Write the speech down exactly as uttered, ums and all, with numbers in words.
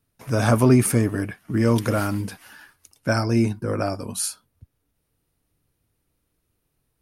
The heavily favored Rio Grande Valley Dorados.